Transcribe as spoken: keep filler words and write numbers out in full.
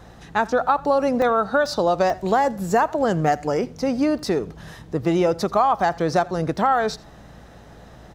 after uploading their rehearsal of a Led Zeppelin medley to YouTube. The video took off after Zeppelin guitarist